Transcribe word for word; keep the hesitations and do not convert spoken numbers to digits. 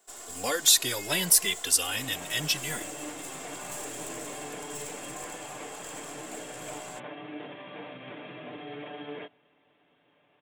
large-scale landscape design and engineering.